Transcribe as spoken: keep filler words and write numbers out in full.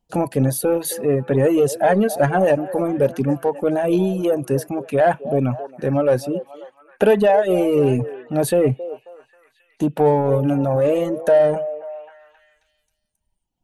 como que en estos eh, periodos de diez años, ajá, dejaron como invertir un poco en la I A, entonces como que, ah, bueno, démoslo así. Pero ya, eh, no sé, tipo en los noventa,